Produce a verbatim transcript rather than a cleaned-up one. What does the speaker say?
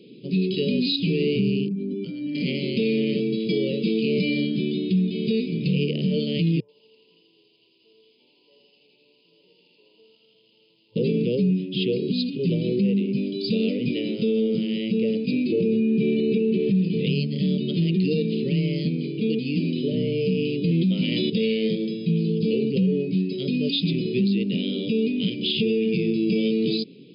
Just straight my hand for again. Hey, I like you. Oh no, show's full already. Sorry now, I got to go. Hey now, my good friend, would you play with my band? Oh no, I'm much too busy now. I'm sure you understand.